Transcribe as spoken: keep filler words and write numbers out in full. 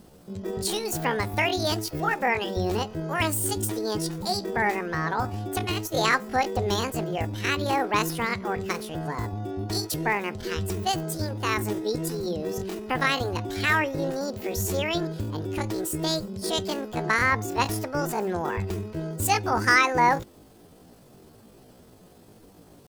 Choose from a thirty inch four burner unit or a sixty inch eight burner model to match the output demands of your patio, restaurant, or country club. Each burner packs fifteen thousand B T Us, providing the power you need for searing and cooking steak, chicken, kebabs, vegetables, and more. Simple high-low